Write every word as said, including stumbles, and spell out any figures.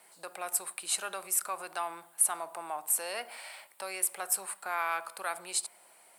do placówki Środowiskowy Dom Samopomocy. To jest placówka, która w mieście